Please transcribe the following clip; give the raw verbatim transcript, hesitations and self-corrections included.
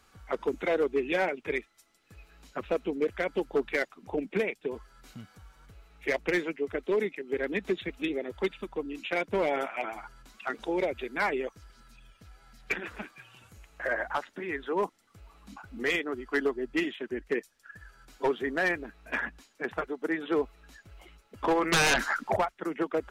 al contrario degli altri, ha fatto un mercato completo, mm. che ha preso giocatori che veramente servivano. Questo è cominciato a, a, ancora a gennaio. eh, ha speso meno di quello che dice, perché Osimhen è stato preso con eh, quattro giocatori